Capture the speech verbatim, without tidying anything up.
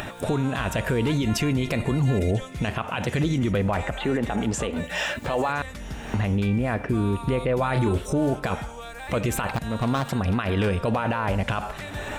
คุณอาจจะเคยได้ยินชื่อนี้กันคุ้นหูนะครับอาจจะเคยได้ยินอยู่บ่อยๆกับชื่อเรือนจำอินเสงเพราะว่าแห่งนี้เนี่ยคือเรียกได้ว่าอยู่คู่กับประวัติศาสตร์การเมืองพม่าสมัยใหม่เลยก็ว่าได้นะครับ